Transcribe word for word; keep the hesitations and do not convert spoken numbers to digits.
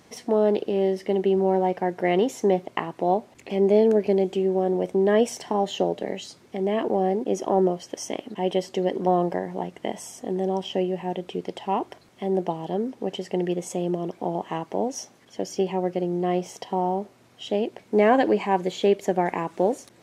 This one is going to be more like our Granny Smith apple. And then we're going to do one with nice tall shoulders. And that one is almost the same. I just do it longer like this. And then I'll show you how to do the top and the bottom, which is going to be the same on all apples. So see how we're getting nice tall shape? Now that we have the shapes of our apples,